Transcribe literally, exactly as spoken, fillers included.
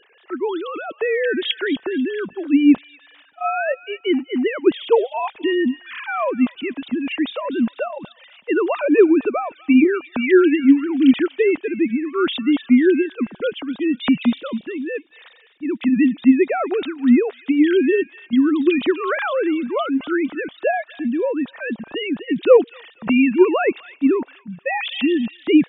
are going on out there, the streets and their police. Uh, and, and there was so often how these campus ministries saw themselves. And a lot of it was about fear, fear that you were going to lose your faith at a big university, fear that some professor was going to teach you something that, you know, convinced you that God wasn't real, fear that you were going to lose your morality and go out and drink and have sex and do all these kinds of things. And so these were like, you know, bastions, safe